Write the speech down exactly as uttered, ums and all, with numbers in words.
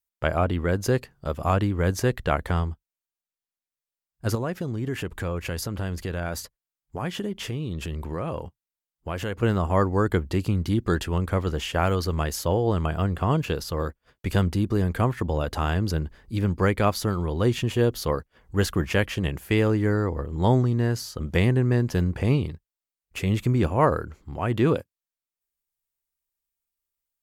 by Adi Redzik of adi redzik dot com. As a life and leadership coach, I sometimes get asked, why should I change and grow? Why should I put in the hard work of digging deeper to uncover the shadows of my soul and my unconscious, or become deeply uncomfortable at times and even break off certain relationships, or risk rejection and failure, or loneliness, abandonment, and pain? Change can be hard. Why do it?